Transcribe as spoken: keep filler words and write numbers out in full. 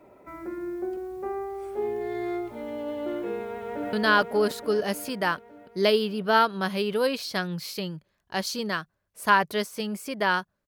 ꯌꯨꯅꯥꯀꯣ school ꯑꯁꯤꯗ ꯂꯩꯔꯤꯕ ꯃꯍꯩꯔꯣꯏꯁꯪꯁꯤꯡ ꯑꯁꯤꯅ ꯁꯥꯇ꯭ꯔꯁꯤꯡꯁꯤꯗ